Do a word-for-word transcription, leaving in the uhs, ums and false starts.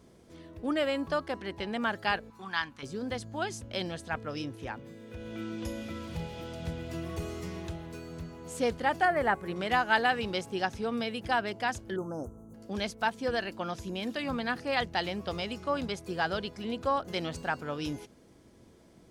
Un evento que pretende marcar un antes y un después en nuestra provincia. Se trata de la primera gala de investigación médica Becas Lumet, un espacio de reconocimiento y homenaje al talento médico, investigador y clínico de nuestra provincia.